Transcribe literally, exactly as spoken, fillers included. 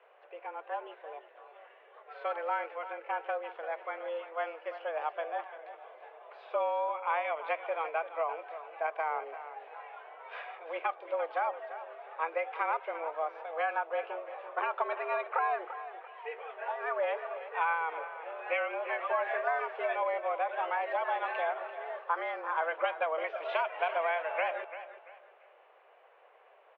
Speak and not tell me for left. So the law enforcement can't tell me for left when we when history happened there. So I objected on that ground that um, we have to do a job and they cannot remove us. We are not breaking, we're not committing any crime. Anyway, um, they removed me forcibly. I don't feel no way about that. My job, I don't care. I mean, I regret that we missed the shot. That's the way I regret.